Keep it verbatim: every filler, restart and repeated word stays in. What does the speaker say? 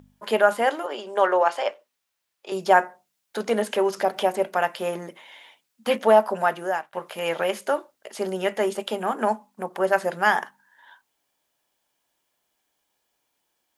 quiero hacerlo y no lo va a hacer. Y ya tú tienes que buscar qué hacer para que él te pueda como ayudar, porque de resto, si el niño te dice que no, no, no puedes hacer nada.